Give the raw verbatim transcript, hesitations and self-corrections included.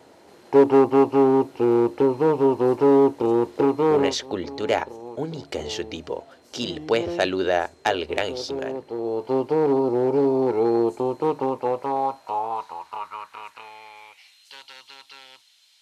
Una escultura única en su tipo, Quilpué saluda al gran He-Man.